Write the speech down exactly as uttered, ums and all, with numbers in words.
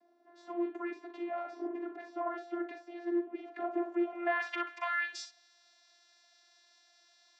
So embrace the chaos, look at the bizarre circus season. We've got the remaster parts.